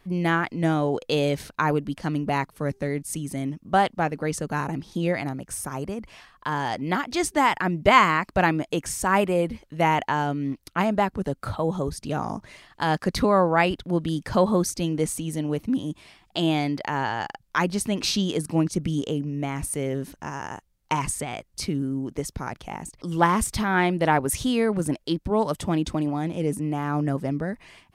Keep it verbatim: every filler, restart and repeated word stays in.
not know if I would be coming back for a third season, but by the grace of God, I'm here and I'm excited. Uh, not just that I'm back, but I'm excited that um, I am back with a co-host, y'all. Uh, Katora Wright will be co-hosting this season with me, and uh, I just think she is going to be a massive uh asset to this podcast. Last time that I was here was in April of twenty twenty-one. It is now November.